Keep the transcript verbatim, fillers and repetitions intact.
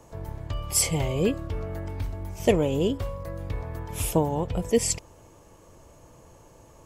two, three, four of the